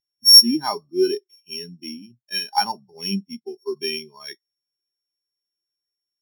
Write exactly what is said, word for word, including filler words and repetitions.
see how good it can be. And I don't blame people for being like,